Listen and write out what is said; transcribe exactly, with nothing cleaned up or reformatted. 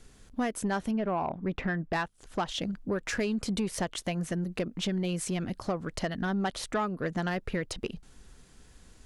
Why, it's nothing at all, returned Beth, flushing. We're trained to do such things in the g- gymnasium at Cloverton, and I'm much stronger than I appear to be.